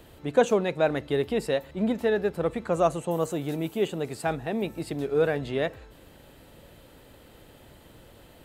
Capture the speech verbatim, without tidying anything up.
Birkaç örnek vermek gerekirse İngiltere'de trafik kazası sonrası yirmi iki yaşındaki Sam Hemming isimli öğrenciye